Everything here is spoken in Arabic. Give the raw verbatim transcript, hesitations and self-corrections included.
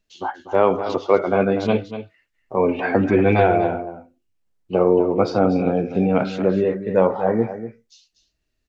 بحبها وبحب أتفرج عليها دايما، أو اللي بحب إن أنا لو مثلا الدنيا مقفلة بيا كده أو حاجة،